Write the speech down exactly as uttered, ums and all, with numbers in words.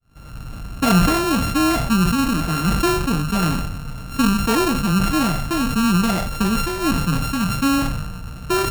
本班列车已经抵达终点站，请所有乘客放行您的随身物品下车。